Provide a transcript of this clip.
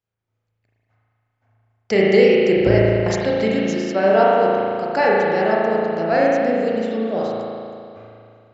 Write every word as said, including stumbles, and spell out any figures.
т.д. и т.п. А что ты любишь за свою работу? Какая у тебя работа? Давай я тебе вынесу мозг.